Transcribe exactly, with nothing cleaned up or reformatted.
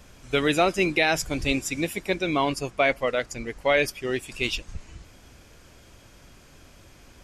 The resulting gas contains significant amounts of byproducts and requires purification.